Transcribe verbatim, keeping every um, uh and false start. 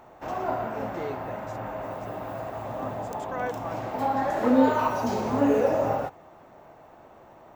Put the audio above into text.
Big thanks to my fans. Subscribe on